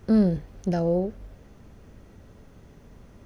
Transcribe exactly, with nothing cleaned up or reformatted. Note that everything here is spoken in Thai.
อืม แล้ว